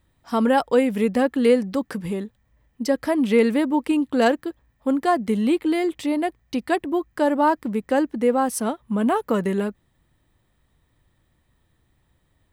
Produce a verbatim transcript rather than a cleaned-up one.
हमरा ओहि वृद्धक लेल दुख भेल जखन रेलवे बुकिंग क्लर्क हुनका दिल्लीक लेल ट्रेनक टिकट बुक करबाक विकल्प देबासँ मना कऽ देलक।